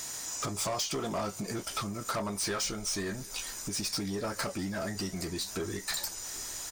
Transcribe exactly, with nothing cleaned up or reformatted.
Beim Fahrstuhl im alten Elbtunnel kann man sehr schön sehen, wie sich zu jeder Kabine ein Gegengewicht bewegt.